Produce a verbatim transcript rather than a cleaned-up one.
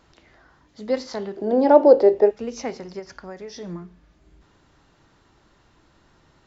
Сбер салют, ну не работает переключатель детского режима.